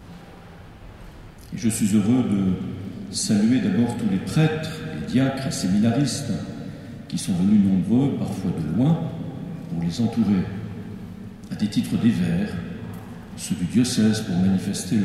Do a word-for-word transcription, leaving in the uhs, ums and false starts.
Et je suis heureux de saluer d'abord tous les prêtres, les diacres et séminaristes qui sont venus nombreux, parfois de loin, pour les entourer, à des titres divers, ceux du diocèse pour manifester